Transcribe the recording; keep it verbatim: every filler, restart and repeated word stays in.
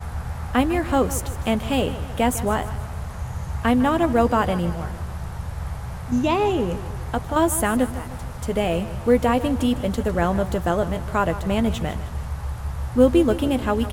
I'm your host, and hey, guess what? I'm not a robot anymore. Yay! Applause sound effect. Today, we're diving deep into the realm of development product management. We'll be looking at how we